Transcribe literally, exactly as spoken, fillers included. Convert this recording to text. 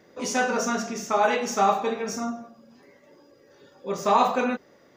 इस तरह से इसकी सारे की साफ करी कर और साफ करने